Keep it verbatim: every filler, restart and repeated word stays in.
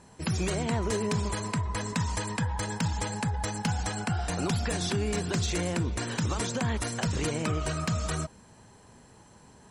Смелым. Ну скажи, зачем вам ждать апрель?